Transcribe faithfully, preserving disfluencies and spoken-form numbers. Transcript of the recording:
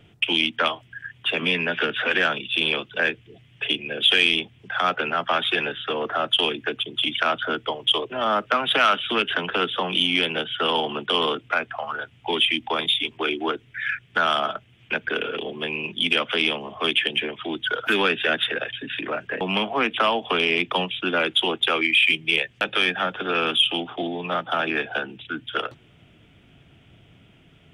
注意到前面那个车辆已经有在停了，所以他等他发现的时候，他做一个紧急刹车动作。那当下四位乘客送医院的时候，我们都有带同仁过去关心慰问。那那个我们医疗费用会全权负责，四位加起来十七万。我们会召回公司来做教育训练。那对于他这个疏忽，那他也很自责。